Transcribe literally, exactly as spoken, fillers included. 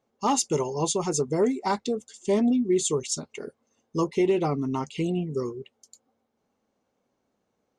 Hospital also has a very active Family Resource Centre, located on the Knockainey Road.